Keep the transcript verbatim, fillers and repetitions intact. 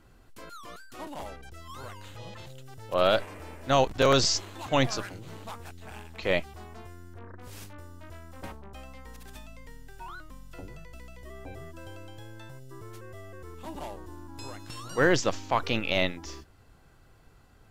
What? No, there was points of... Okay. Where is the fucking end?